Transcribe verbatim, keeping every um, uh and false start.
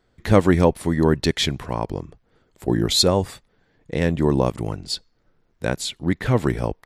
recovery help for your addiction problem, for yourself and your loved ones. That's recovery help